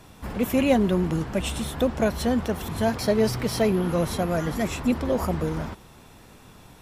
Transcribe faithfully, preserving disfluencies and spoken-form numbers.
Референдум был, почти сто процентов за Советский Союз голосовали, значит, неплохо было.